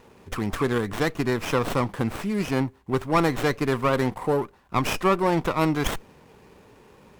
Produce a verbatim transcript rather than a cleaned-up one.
between Twitter executives show some confusion, with one executive writing, quote, "I'm struggling to understand